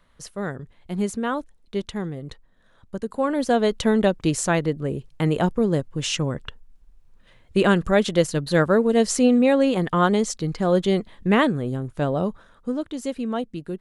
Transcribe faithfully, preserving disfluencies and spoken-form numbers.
was firm, and his mouth determined, but the corners of it turned up decidedly, and the upper lip was short. The unprejudiced observer would have seen merely an honest, intelligent, manly young fellow, who looked as if he might be good